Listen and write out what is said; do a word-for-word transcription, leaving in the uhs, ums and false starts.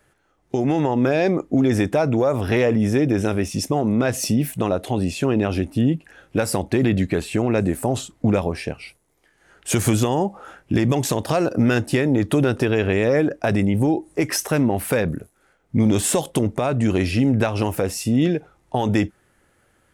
au moment même où les États doivent réaliser des investissements massifs dans la transition énergétique, la santé, l'éducation, la défense ou la recherche. Ce faisant, les banques centrales maintiennent les taux d'intérêt réels à des niveaux extrêmement faibles. Nous ne sortons pas du régime d'argent facile en dépit